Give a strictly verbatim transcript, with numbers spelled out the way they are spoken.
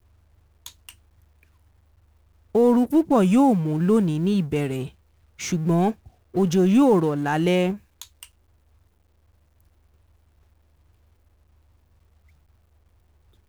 Ooru púpọ̀ yóò mú lónìí ní ìbẹ̀rẹ̀, ṣùgbọ́n òjò yóò rọ̀ lálẹ́.